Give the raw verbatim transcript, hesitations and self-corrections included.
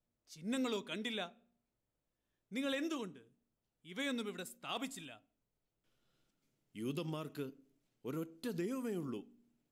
ചിഹ്നങ്ങളോ കണ്ടില്ല. നിങ്ങൾ എന്തുകൊണ്ട് ഇവയൊന്നും ഇവിടെ സ്ഥാപിച്ചില്ല? യൂതന്മാർക്ക് ഒരൊറ്റ ദൈവമേ ഉള്ളൂ.